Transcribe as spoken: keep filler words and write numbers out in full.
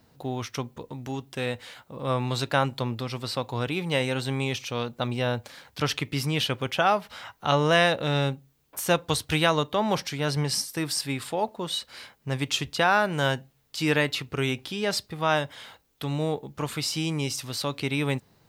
щоб бути музикантом дуже високого рівня. Я розумію, що там я трошки пізніше почав, але це посприяло тому, що я змістив свій фокус на відчуття, на ті речі, про які я співаю, тому професійність, високий рівень